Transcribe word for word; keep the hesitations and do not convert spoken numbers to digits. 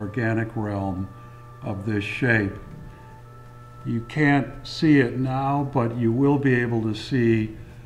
organic realm of this shape. You can't see it now, but you will be able to see